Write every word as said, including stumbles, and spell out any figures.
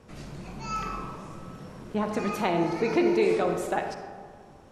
You have to pretend. We couldn't do a gold statue.